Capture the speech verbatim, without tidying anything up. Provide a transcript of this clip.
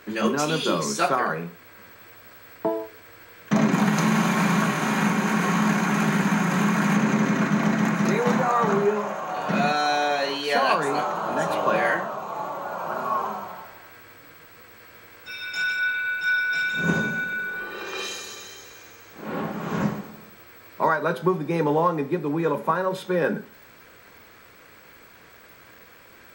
No None tea, of those, sucker. Sorry. Here we are, Wheel. Uh, yeah, sorry. That's not Next player. All right, let's move the game along and give the wheel a final spin.